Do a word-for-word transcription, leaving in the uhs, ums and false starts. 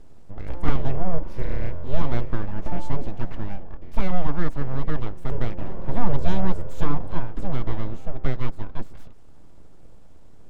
在一物质一样的保留去申请就可以了。假日的话，其实会到两三百人，可是我们今天因为是周二，进来的人数大概只有二十几。